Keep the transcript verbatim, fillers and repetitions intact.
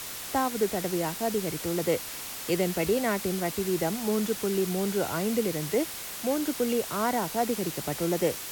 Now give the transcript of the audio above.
பத்தாவது தடவையாக அதிகரித்துள்ளது. இதன்படி நாட்டின் வட்டி வீதம் மூன்று புள்ளி மூன்று ஐந்திலிருந்து மூன்று புள்ளி ஆறாக அதிகரிக்கப்பட்டுள்ளது.